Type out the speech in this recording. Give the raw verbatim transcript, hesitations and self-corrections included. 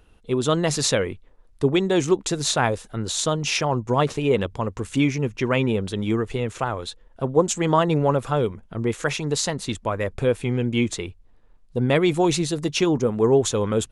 It was unnecessary. The windows looked to the south, and the sun shone brightly in upon a profusion of geraniums and European flowers, at once reminding one of home and refreshing the senses by their perfume and beauty. The merry voices of the children were also a most